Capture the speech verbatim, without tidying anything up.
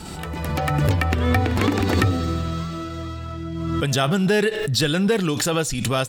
ਪੰਜਾਬ ਅੰਦਰ ਜਲੰਧਰ ਲੋਕ ਸਭਾ ਸੀਟ ਵਾਸਤੇ